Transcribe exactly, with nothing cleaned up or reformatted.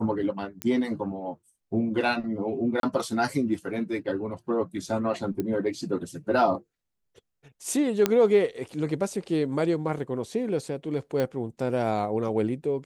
como que lo mantienen como un gran, un gran personaje, indiferente de que algunos juegos quizás no hayan tenido el éxito que se esperaba. Sí, yo creo que lo que pasa es que Mario es más reconocible, o sea, tú les puedes preguntar a un abuelito